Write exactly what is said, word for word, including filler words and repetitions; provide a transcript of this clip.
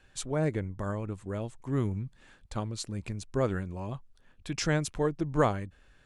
This wagon borrowed of Ralph Groom, Thomas Lincoln's brother-in-law, to transport the bride